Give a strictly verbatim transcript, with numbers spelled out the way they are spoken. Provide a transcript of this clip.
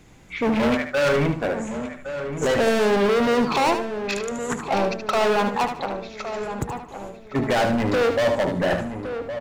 Very interesting. Meaningful uh, colon after colon after. You got me with both of that.